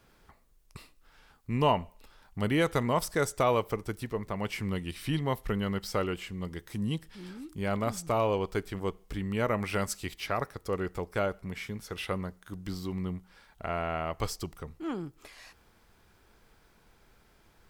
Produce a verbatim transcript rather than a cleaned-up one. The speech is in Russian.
Но Мария Тарновская стала прототипом там очень многих фильмов, про нее написали очень много книг, mm-hmm. и она стала вот этим вот примером женских чар, которые толкают мужчин совершенно к безумным э, поступкам. Mm.